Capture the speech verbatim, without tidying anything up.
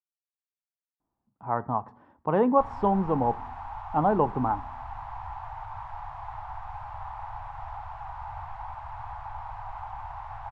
Hard Knocks. But I think what sums him up, and I love the man.